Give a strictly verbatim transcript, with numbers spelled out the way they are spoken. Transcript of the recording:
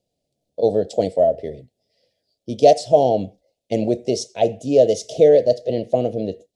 over a twenty-four hour period. He gets home, and with this idea, this carrot that's been in front of him, that